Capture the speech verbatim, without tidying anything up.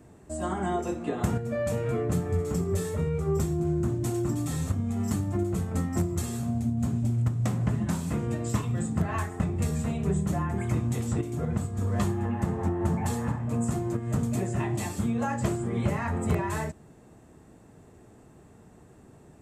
Son of a gun.